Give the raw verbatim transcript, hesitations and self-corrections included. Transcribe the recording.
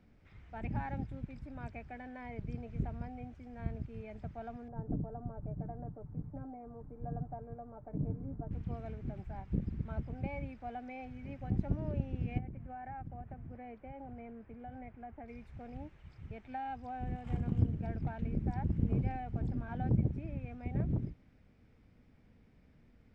పరిహారం చూపించి మాకు ఎక్కడన్నా దీనికి సంబంధించిన దానికి ఎంత పొలం ఉందో అంత పొలం మాకు ఎక్కడన్నా తొక్కించినా మేము పిల్లలం తల్లులం అక్కడికి వెళ్ళి బతుకోగలుగుతాం సార్. మాకుండేది ఈ పొలమే. ఇది కొంచెము ఈ ఏటి ద్వారా కోతకు గురైతే మేము పిల్లల్ని ఎట్లా చదివించుకొని ఎట్లా భోజనం గడపాలి సార్? మీరే కొంచెం ఆలోచించి ఏమైనా